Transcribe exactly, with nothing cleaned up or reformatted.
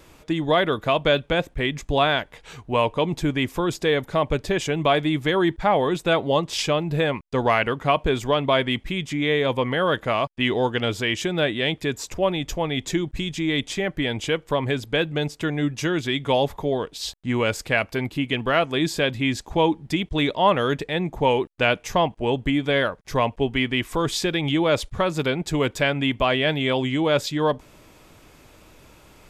The Ryder Cup at Bethpage Black. Welcome to the first day of competition by the very powers that once shunned him. The Ryder Cup is run by the P G A of America, the organization that yanked its twenty twenty-two P G A Championship from his Bedminster, New Jersey golf course. U S Captain Keegan Bradley said he's, quote, deeply honored, end quote, that Trump will be there. Trump will be the first sitting U S president to attend the biennial U S Europe